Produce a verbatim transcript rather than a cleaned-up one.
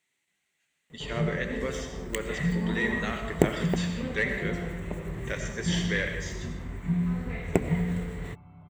Ich habe etwas über das Problem nachgedacht und denke, dass es schwer ist.